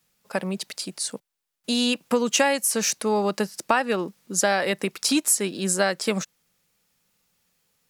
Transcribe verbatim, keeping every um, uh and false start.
кормить птицу. И получается, что вот этот Павел за этой птицей и за тем,